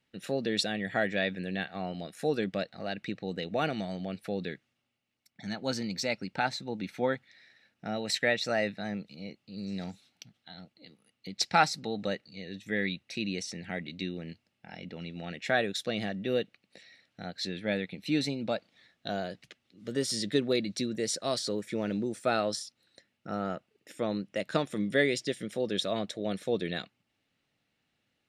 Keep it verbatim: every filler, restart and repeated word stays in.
folders on your hard drive, and they're not all in one folder, but a lot of people, they want them all in one folder, and that wasn't exactly possible before. Uh, with Scratch Live, um, it, you know, uh, it, it's possible, but it was very tedious and hard to do, and I don't even want to try to explain how to do it, because uh, it was rather confusing, but uh, but this is a good way to do this also if you want to move files uh, from that come from various different folders all into one folder now.